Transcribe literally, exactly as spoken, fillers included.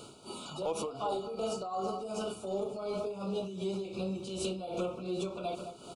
और IP address डाल देते हैं सर, फोर पॉइंट पे हमने ये देखना नीचे से नेटवर्क प्लेस जो कनेक्ट